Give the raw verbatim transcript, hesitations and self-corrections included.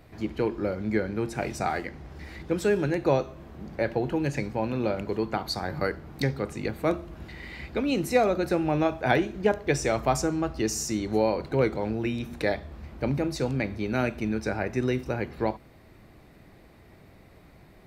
業做兩樣都齊晒嘅。咁所以問一個誒、呃、普通嘅情況咧，兩個都答晒去，一個字一分。咁然之後咧，佢就問啦，喺一嘅時候發生乜嘢事喎？都係講 leave 嘅。咁今次好明顯啦，見到就係啲 leave 咧係 drop。